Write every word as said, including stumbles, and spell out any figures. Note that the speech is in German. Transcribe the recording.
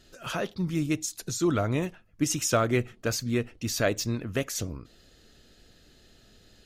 halten wir jetzt so lange, bis ich sage, dass wir die Seiten wechseln.